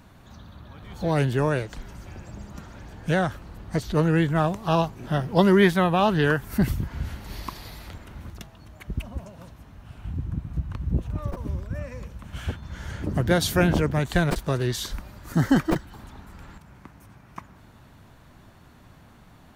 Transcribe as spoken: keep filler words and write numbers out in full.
Oh, I enjoy it. Yeah, that's the only reason I'll, I'll uh, only reason I'm out here. My best friends are my tennis buddies.